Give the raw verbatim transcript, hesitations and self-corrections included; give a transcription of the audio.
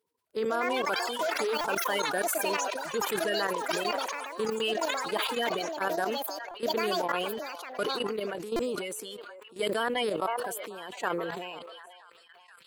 امام وقیع کے حلقہ درس سے جو فضلاء نکلے ان میں یحییٰ بن آدم، ابن معین اور ابن مدینی جیسی یگانہ وقت ہستیاں شامل ہیں۔